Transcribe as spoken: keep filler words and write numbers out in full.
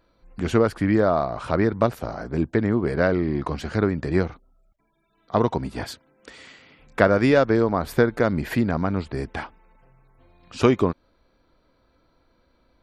Joseba escribía a Javier Balza, del P N V, era el consejero de Interior. Abro comillas. Cada día veo más cerca mi fin a manos de ETA. Soy con